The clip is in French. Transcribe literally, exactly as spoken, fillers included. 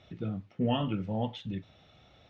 C'est un point de vente des